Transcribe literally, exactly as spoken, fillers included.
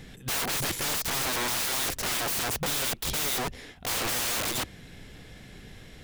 That was the first time in my lifetime since being a kid. Um,